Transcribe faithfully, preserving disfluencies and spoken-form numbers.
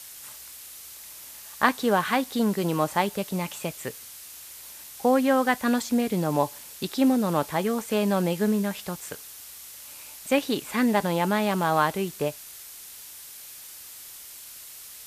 秋はハイキングにも最適な季節。紅葉が楽しめるのも生き物の多様性の恵みの一つ。ぜひ三田の山々を歩いて